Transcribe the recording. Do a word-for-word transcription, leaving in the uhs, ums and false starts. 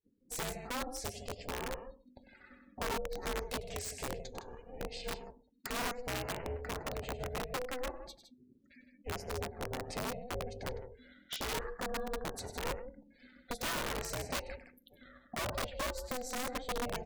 sehr kurzsichtig war und ein dickes Kind war. Ich habe keine freie körperliche Bewegung gehabt. Erst in der Pubertät bin ich dann schlank geworden, Gott sei Dank. Ich war alles sehr dick. Und ich wusste, seit ich in die